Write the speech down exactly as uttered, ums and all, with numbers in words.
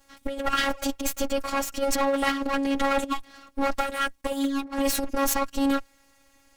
मेरो आर्थिक स्थिति खस्किन्छ होला भन्ने डरले म त रातै भरि सुत्न सकिनँ।